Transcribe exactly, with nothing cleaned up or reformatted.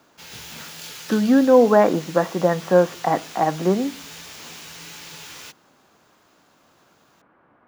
Do you know where is Residences at Evelyn?